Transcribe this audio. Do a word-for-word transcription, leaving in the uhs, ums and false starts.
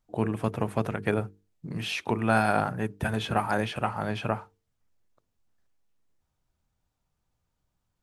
كل فترة وفترة كده، مش كلها نت هنشرح هنشرح هنشرح.